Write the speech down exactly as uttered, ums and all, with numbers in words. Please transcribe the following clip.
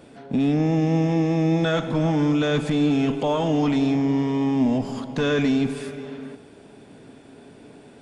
إنكم لفي قول مختلف